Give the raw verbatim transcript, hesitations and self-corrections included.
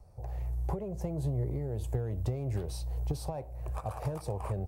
Putting things in your ear is very dangerous. Just like a pencil can